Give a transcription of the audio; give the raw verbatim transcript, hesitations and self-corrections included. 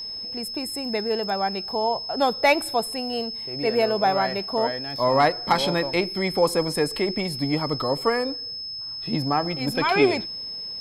Please, please sing Baby Hello by Wandeko. No, thanks for singing Baby, Baby Hello, Hello by right. Wandeko. Right, nice all right, Passionate eight three four seven says, K Ps, do you have a girlfriend? He's married He's with married a kid. With